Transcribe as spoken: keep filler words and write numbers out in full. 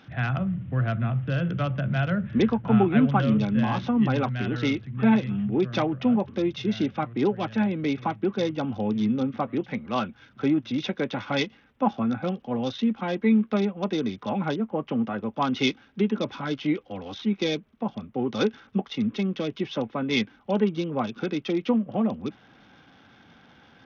have or have not said about that matter. 美國國務院發言人馬修米勒表示，佢係唔會就中國對此事發表或者係未發表嘅任何言論發表評論。佢要指出嘅就係、是，北韓向俄羅斯派兵對我哋嚟講係一個重大嘅關切。呢啲嘅派駐俄羅斯嘅北韓部隊目前正在接受訓練，我哋認為佢哋最終可能會。